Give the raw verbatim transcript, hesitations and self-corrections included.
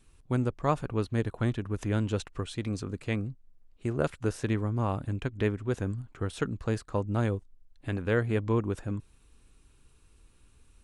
When the prophet was made acquainted with the unjust proceedings of the king, he left the city Ramah, and took David with him to a certain place called Naioth, and there he abode with him.